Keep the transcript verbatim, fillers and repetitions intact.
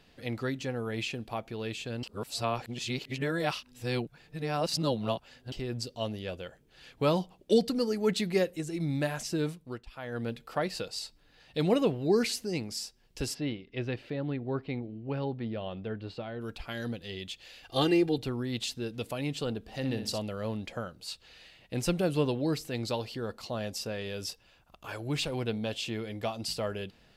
In Great Generation population, kids on the other. Well, ultimately what you get is a massive retirement crisis. And one of the worst things to see is a family working well beyond their desired retirement age, unable to reach the, the financial independence on their own terms. And sometimes one of the worst things I'll hear a client say is, I wish I would have met you and gotten started